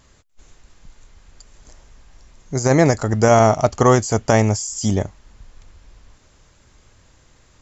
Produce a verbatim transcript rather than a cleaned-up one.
замена когда откроется тайна стиля